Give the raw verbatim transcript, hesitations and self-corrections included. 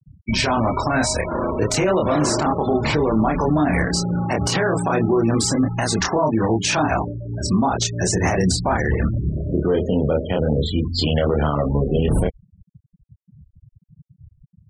Genre classic, The Tale of Unstoppable Killer Michael Myers had terrified Williamson as a twelve-year-old child as much as it had inspired him. The great thing about Kevin is he, he never had a movie.